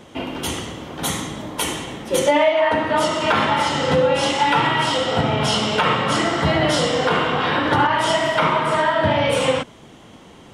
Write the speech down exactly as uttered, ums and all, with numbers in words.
Today I don't get back to doing anything.